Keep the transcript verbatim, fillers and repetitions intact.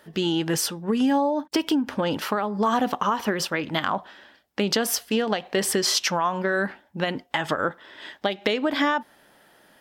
be this real sticking point for a lot of authors right now. They just feel like this is stronger than ever. Like they would have